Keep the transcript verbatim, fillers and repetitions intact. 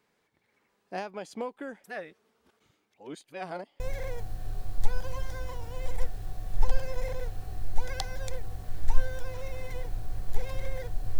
I have my smoker. Hey. Lust wer, honey.